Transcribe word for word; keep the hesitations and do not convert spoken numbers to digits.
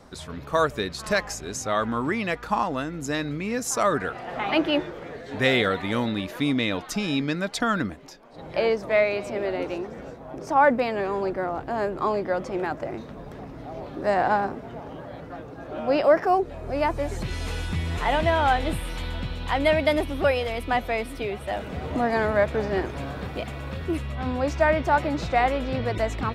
From Carthage, Texas, are Marina Collins and Mia Sarter. Thank you. They are the only female team in the tournament. It is very intimidating. It's hard being the only girl, uh, only girl team out there. But uh, we, we're cool. We got this. I don't know. I'm just. I've never done this before either. It's my first too, so we're gonna represent. Yeah. um, we started talking strategy, but that's